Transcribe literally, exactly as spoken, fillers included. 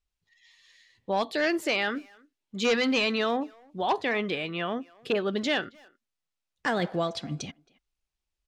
Walter and Sam, Jim and Daniel, Walter and Daniel, Caleb and Jim. I like Walter and Daniel.